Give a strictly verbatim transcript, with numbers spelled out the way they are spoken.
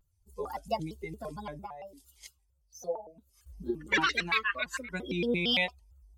So, at gamitin ito mga day. So, natin na sobrang init.